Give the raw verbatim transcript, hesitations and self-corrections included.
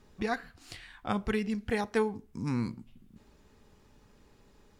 бях а, при един приятел, м-